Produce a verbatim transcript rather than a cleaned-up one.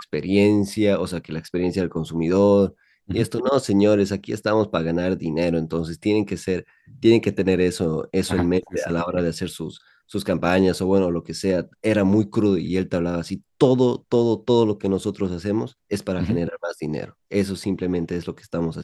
experiencia, o sea, que la experiencia del consumidor. Y Ujú. esto no, señores, aquí estamos para ganar dinero, entonces tienen que ser, tienen que tener eso, eso en Ajá, sí, mente a sí. la hora de hacer sus, sus campañas o bueno, lo que sea. Era muy crudo y él te hablaba así, todo, todo, todo lo que nosotros hacemos es para Ujú. generar más dinero. Eso simplemente es lo que estamos haciendo.